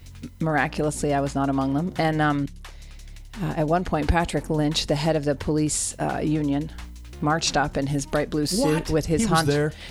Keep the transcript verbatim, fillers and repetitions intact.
Miraculously, I was not among them. And um, uh, at one point, Patrick Lynch, the head of the police uh, union, marched up in his bright blue suit what? with his he was there.